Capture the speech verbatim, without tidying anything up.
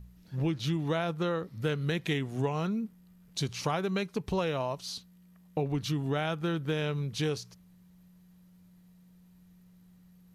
would you rather them make a run to try to make the playoffs, or would you rather them just